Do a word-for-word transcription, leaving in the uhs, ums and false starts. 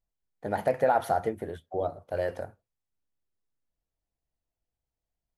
انت محتاج تلعب ساعتين في الاسبوع، ثلاثة.